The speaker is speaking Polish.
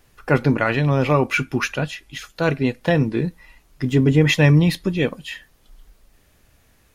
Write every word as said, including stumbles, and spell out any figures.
W każdym razie należało przypuszczać, iż wtargnie tędy, gdzie będziemy się najmniej spodziewać.